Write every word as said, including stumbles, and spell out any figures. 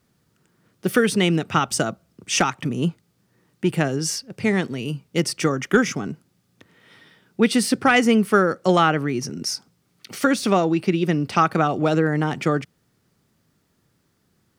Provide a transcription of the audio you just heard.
The first name that pops up shocked me because apparently it's George Gershwin, which is surprising for a lot of reasons. First of all, we could even talk about whether or not George